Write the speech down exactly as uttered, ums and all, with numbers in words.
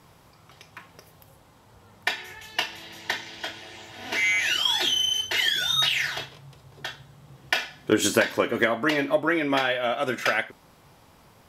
There's just that click. Okay, I'll bring in I'll bring in my uh, other track.